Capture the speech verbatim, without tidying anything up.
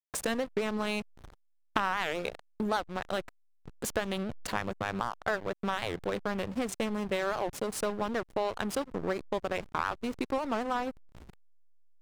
extended family. I love my, like, spending time with my mom, or with my boyfriend and his family. They are also so wonderful. I'm so grateful that I have these people in my life.